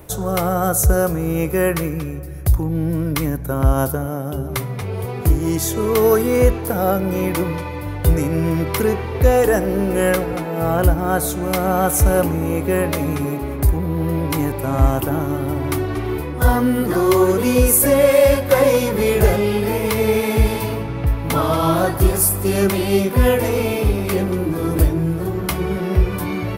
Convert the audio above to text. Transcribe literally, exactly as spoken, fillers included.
ശ്വാസമേകണേ പുണ്യതാത ഈശോയെ താങ്ങിടും നിൻ തൃക്കരങ്ങളാൽ ആശ്വാസമേകണേ പുണ്യതാത അന്തോനീസേ കൈവിടല്ലേ മാധ്യസ്ഥ്യമേകണേ